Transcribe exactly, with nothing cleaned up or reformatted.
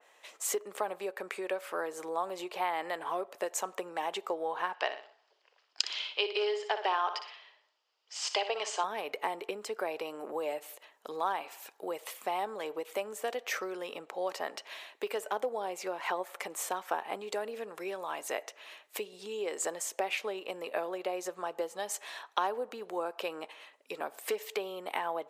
Sit in front of your computer for as long as you can and hope that something magical will happen. It is about stepping aside and integrating with life, with family, with things that are truly important, because otherwise your health can suffer and you don't even realize it. For years, and especially in the early days of my business, I would be working, you know, fifteen hour